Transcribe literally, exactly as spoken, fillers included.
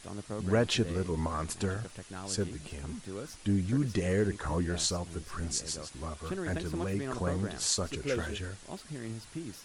"Wretched little monster," said the king, "do you dare to call yourself the princess's lover and to lay claim to such a treasure?"